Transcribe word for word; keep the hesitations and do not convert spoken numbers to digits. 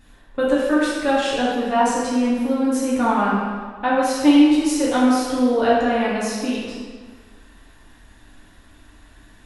But the first gush of vivacity and fluency gone, I was fain to sit on a stool at Diana's feet.